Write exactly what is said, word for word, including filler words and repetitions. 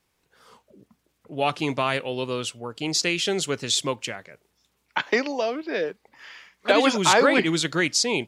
walking by all of those working stations with his smoke jacket. I loved it. That was, it was great. Would... It was a great scene.